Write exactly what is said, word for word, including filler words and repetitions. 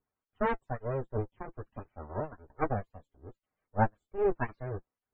Church had used interpreted for war and other systems, where the steelmaster